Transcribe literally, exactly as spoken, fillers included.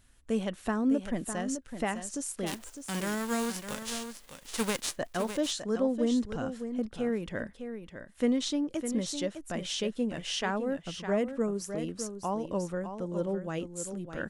They had found, they the, had princess found the princess fast asleep, fast asleep under a rose bush, to which the elfish the little elfish wind puff wind had, carried her, carried her, finishing its finishing mischief its by mischief shaking by a shower, shaking a shower of red rose leaves all over the little white sleeper.